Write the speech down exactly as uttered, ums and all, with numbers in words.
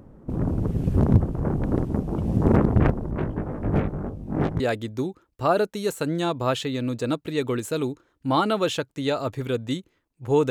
ಯಾಗಿದ್ದು, ಭಾರತೀಯ ಸಂಜ್ಞಾ ಭಾಷೆಯನ್ನು ಜನಪ್ರಿಯಗೊಳಿಸಲು ಮಾನವ ಶಕ್ತಿಯ ಅಭಿವೃದ್ಧಿ, ಬೋಧನೆ